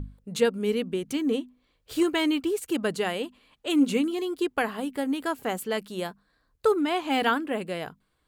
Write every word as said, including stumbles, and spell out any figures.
जब मेरे बेटे ने ह्यूमैनिटीज़ के बजाय इंजीनियरिंग की पढ़ाई करने का फैसला किया तो मैं हैरान रह गया।